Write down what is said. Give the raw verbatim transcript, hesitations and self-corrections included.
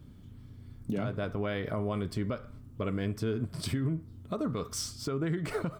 Yeah, uh, that the way I wanted to, but but I'm into doing other books. So there you go.